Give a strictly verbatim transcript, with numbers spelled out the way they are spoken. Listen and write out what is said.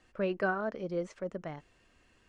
Pray God it is for the best.